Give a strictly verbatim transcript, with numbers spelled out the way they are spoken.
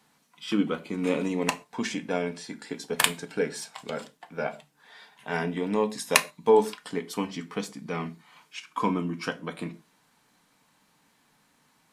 it should be back in there, and then you want to push it down until it clips back into place like that. And you'll notice that both clips, once you've pressed it down, should come and retract back in